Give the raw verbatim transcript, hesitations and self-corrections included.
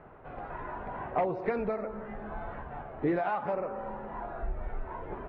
أو اسكندر إلى آخر